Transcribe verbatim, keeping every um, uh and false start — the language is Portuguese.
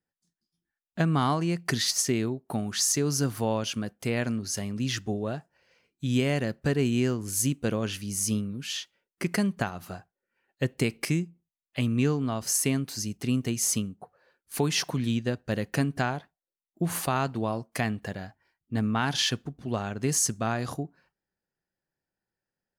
Amália cresceu com os seus avós maternos em Lisboa e era para eles e para os vizinhos que cantava, até que, em mil novecentos e trinta e cinco, foi escolhida para cantar o Fado Alcântara na marcha popular desse bairro